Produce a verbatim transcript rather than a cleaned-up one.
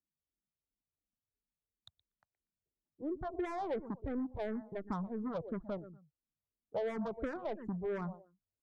Nyimpa biara wɔ sika mpɔn na ka ho wɔ kyɛfa mu. Wɔwɔ mbɔfra wɔ Siboa.